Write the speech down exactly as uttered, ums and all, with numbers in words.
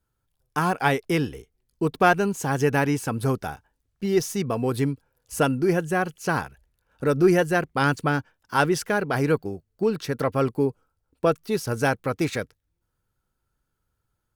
आरआइएलले उत्पादन साझेदारी सम्झौता, पिएससी बमोजिम सन् दुई हजार चार र दुई हजार पाँचमा आविष्कार बाहिरको कुल क्षेत्रफलको पच्चिस हजार प्रतिशत